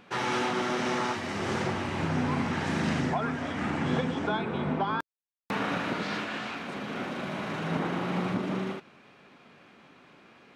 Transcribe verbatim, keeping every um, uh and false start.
six ninety-five.